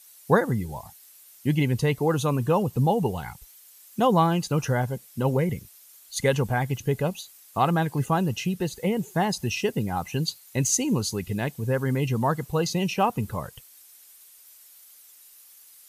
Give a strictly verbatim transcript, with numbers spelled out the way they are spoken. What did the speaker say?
wherever you are. You can even take orders on the go with the mobile app. No lines, no traffic, no waiting. Schedule package pickups, automatically find the cheapest and fastest shipping options, and seamlessly connect with every major marketplace and shopping cart.